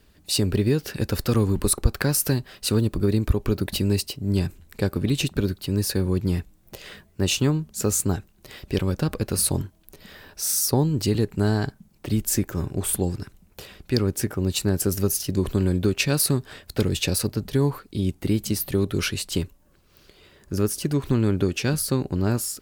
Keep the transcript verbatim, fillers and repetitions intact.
Всем привет, это второй выпуск подкаста. Сегодня поговорим про продуктивность дня. Как увеличить продуктивность своего дня. Начнем со сна. Первый этап – это сон. Сон делят на три цикла, условно. Первый цикл начинается с двадцати двух ноль-ноль до часу, второй с часу до трех и третий с трех до шести. С двадцати двух ноль-ноль до часу у нас